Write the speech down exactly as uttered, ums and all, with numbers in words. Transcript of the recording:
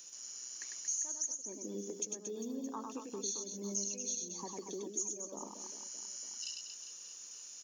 Subsequently, the Jordanian Occupation Administration had the gate sealed off.